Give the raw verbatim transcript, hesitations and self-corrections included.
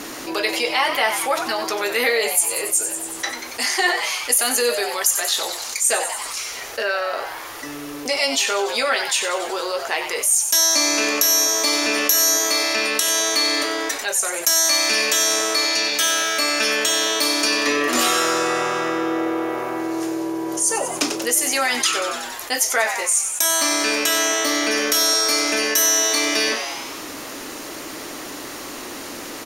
But if you add that fourth note over there, it's, it's it sounds a little bit more special. So uh, the intro, your intro will look like this. Oh, sorry. So, this is your intro. Let's practice.